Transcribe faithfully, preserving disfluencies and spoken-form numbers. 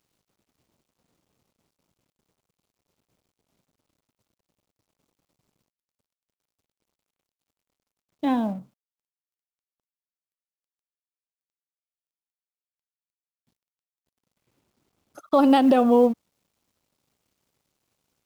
เออ Conan the Movie